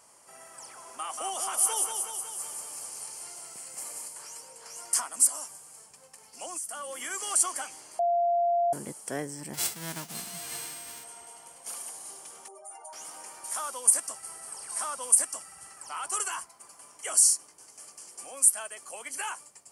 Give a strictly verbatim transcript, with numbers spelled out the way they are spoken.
魔法発動。頼むぞ。モンスターを融合召喚。レッドアイズラッシュドラゴン。カードをセット。カードをセット。バトルだ。よし。モンスターで攻撃だ。